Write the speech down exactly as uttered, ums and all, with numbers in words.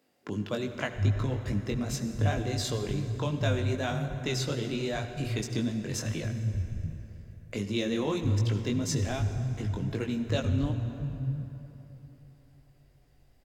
puntual y práctico en temas centrales sobre contabilidad, tesorería y gestión empresarial. El día de hoy nuestro tema será el control interno